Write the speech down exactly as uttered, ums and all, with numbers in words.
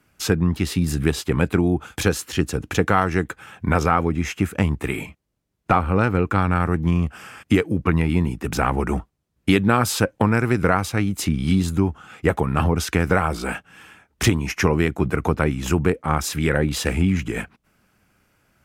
sedm tisíc dvě stě metrů přes třicet překážek na závodišti v Aintree. Tahle velká národní je úplně jiný typ závodu. Jedná se o nervy drásající jízdu jako na horské dráze, při níž člověku drkotají zuby a svírají se hýždě.